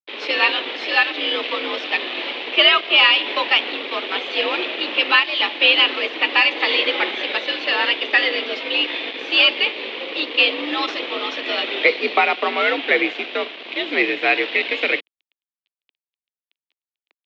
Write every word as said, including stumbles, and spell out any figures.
ciudadanos, ciudadanos lo conozcan. Creo que hay poca información y que vale la pena rescatar esta ley de participación ciudadana que está desde el dos mil siete y que no se conoce todavía. Eh, y para promover un plebiscito, ¿qué es necesario? ¿Qué, qué se requiere?